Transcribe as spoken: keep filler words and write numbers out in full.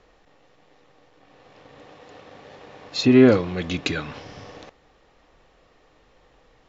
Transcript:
сериал магикян